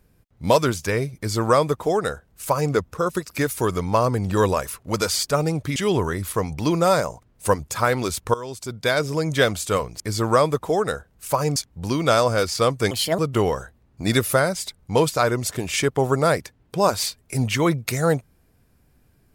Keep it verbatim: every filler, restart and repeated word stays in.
Mother's Day is around the corner. Find the perfect gift for the mom in your life with a stunning piece of jewelry from Blue Nile. From timeless pearls to dazzling gemstones is around the corner. Find Blue Nile has something she'll adore. Need it fast? Most items can ship overnight. Plus, enjoy guaranteed